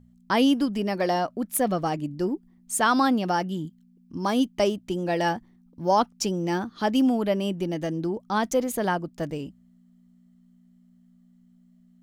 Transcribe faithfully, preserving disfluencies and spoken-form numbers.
ಐದು ದಿನಗಳ ಉತ್ಸವವಾಗಿದ್ದು, ಸಾಮಾನ್ಯವಾಗಿ ಮೈ-ತೈ ತಿಂಗಳ ವಾಕ್ಚಿಂಗ್‌ನ ಹದಿಮೂರನೇ ದಿನದಂದು ಆಚರಿಸಲಾಗುತ್ತದೆ.